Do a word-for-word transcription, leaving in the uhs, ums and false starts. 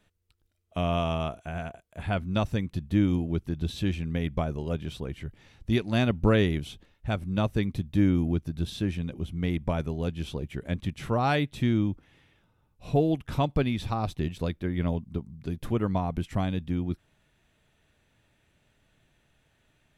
uh, have nothing to do with the decision made by the legislature. The Atlanta Braves have nothing to do with the decision that was made by the legislature. And to try to hold companies hostage, like they're, you know, the, the Twitter mob is trying to do with